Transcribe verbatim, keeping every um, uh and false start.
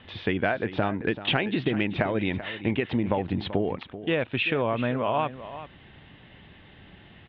to see that. It's um, it changes their mentality and, and gets them involved in sport. Yeah, for sure. I mean, I've